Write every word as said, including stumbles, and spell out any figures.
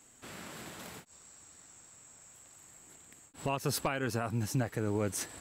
Lots of spiders out in this neck of the woods.